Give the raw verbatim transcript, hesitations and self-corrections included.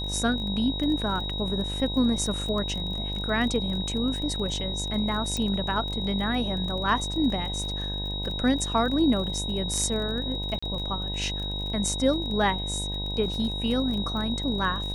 sunk deep in thought over the fickleness of fortune that had granted him two of his wishes and now seemed about to deny him the last and best, the prince hardly noticed the absurd equipage, and still less did he feel inclined to laugh